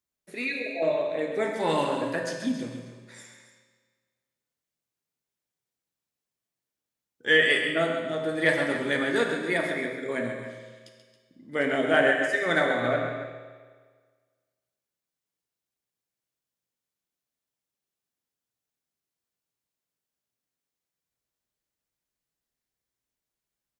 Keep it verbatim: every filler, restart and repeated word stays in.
Frío, el cuerpo está chiquito. Eh, eh, no, no tendrías tanto problema. Yo tendría frío, pero bueno. Bueno, dale, empecé con una bomba, a ver.